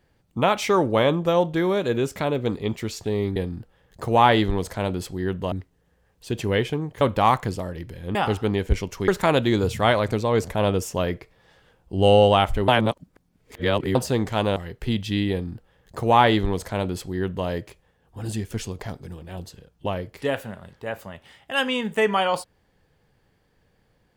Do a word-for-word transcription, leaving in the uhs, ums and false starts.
Not sure when they'll do it. It is kind of an interesting, and Kawhi even was kind of this weird like situation. Oh, Doc has already been. Yeah. There's been the official tweet. Players kind of do this, right? Like there's always kind of this like lull after line up. Yeah, announcing kind of right, P G and Kawhi even was kind of this weird like, when is the official account going to announce it? Like definitely, definitely. And I mean, they might also